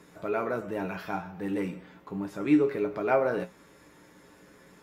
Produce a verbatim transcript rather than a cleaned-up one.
palabras de alajá, de ley, como es sabido que la palabra de